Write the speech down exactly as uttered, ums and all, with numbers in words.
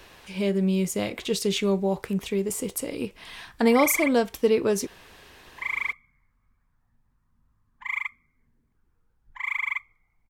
hear the music just as you're walking through the city. And I also loved that it was